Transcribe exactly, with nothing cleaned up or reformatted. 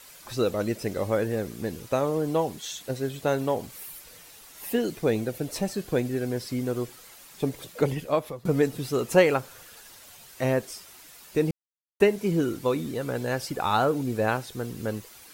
Jeg sidder bare lige og tænker højt her, men der er jo enormt, altså jeg synes der er enormt fed point, der er fantastisk point i det der med at sige, når du, som går lidt op for, mens du sidder og taler, at den omstændighed, hvor i at man er sit eget univers, man, man,